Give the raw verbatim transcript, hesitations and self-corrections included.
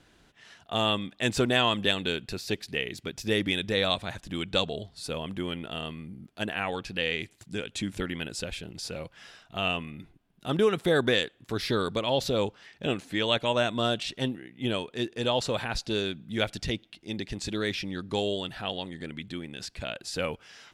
Um, and so now I'm down to, to six days, but today being a day off, I have to do a double. So I'm doing, um, an hour today, the two thirty minute sessions. So, um, I'm doing a fair bit for sure, but also I don't feel like all that much. And, you know, it, it also has to, you have to take into consideration your goal and how long you're going to be doing this cut. So